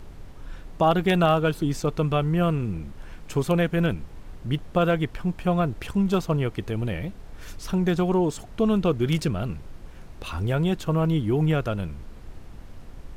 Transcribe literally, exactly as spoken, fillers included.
빠르게 나아갈 수 있었던 반면 조선의 배는 밑바닥이 평평한 평저선이었기 때문에 상대적으로 속도는 더 느리지만 방향의 전환이 용이하다는